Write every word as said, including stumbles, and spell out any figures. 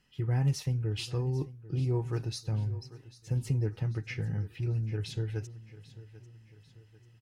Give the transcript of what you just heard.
He ran his fingers slowly over the stones, sensing their temperature and feeling their surface.